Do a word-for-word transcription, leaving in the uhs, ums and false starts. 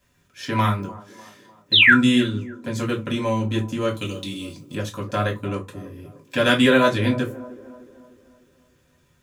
Scemando. E quindi il penso che il primo obiettivo è quello di di ascoltare quello che che ha da dire la gente.